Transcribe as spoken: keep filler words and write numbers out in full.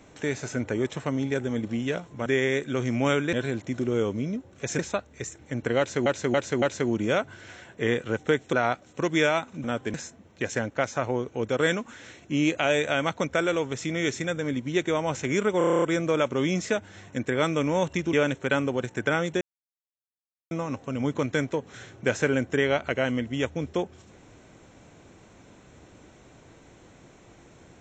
sesenta y ocho familias de Melipilla de los inmuebles, el título de dominio, es esa, es entregar seguridad, seguridad, seguridad eh, respecto a la propiedad, ya sean casas o, o terrenos, y además contarle a los vecinos y vecinas de Melipilla que vamos a seguir recorriendo la provincia, entregando nuevos títulos que llevan esperando por este trámite. Nos pone muy contentos de hacer la entrega acá en Melipilla junto